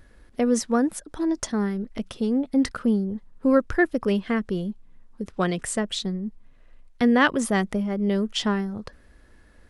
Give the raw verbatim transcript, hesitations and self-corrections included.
There was once upon a time a king and queen who were perfectly happy, with one exception, and that was that they had no child.